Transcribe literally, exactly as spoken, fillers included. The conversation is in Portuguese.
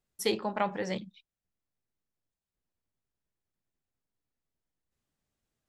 você ir comprar um presente.